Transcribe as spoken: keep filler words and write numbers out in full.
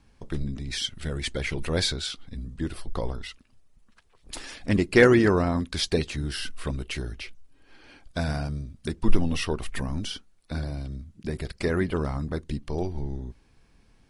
up in these very special dresses in beautiful colors. And they carry around the statues from the church. Um, they put them on a sort of thrones. Um, they get carried around by people who